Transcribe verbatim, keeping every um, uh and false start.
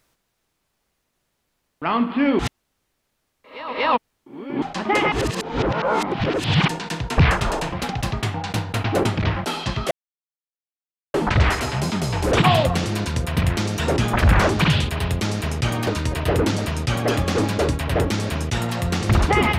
Round two. Yo, yo. Attack. Attack.